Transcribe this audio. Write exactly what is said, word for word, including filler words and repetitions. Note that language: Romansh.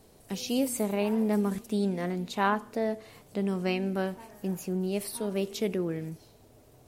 Aschia serenda Martin all'entschatta da november en siu niev survetsch ad ulm.